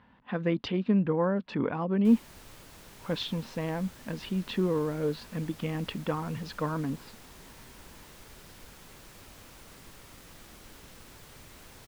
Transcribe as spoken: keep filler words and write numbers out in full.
"Have they taken Dora to Albany?" questioned Sam, as he too arose and began to don his garments.